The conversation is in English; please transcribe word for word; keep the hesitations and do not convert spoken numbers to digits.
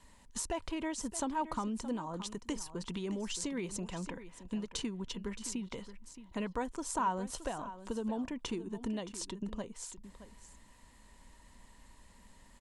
The spectators had somehow come to the knowledge that this was to be a more serious encounter than the two which had preceded it, and a breathless silence fell for the moment or two that the knights stood in place.